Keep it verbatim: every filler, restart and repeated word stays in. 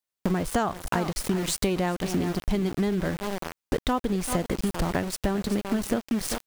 For myself, I'd as sooner stayed out as an independent member, but Daubeny said that he thought I was bound to make myself useful.